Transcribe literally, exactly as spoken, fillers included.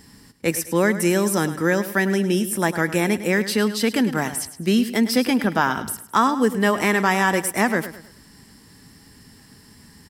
Explore deals on grill-friendly meats like organic air-chilled chicken breast, beef, and chicken kebabs, all with no antibiotics ever.